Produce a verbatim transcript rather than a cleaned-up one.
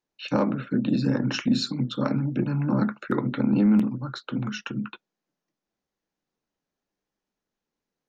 Ich habe für diese Entschließung zu einem Binnenmarkt für Unternehmen und Wachstum gestimmt.